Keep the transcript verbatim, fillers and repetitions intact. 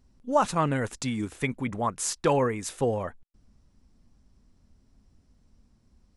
What on earth do you think we'd want stories for?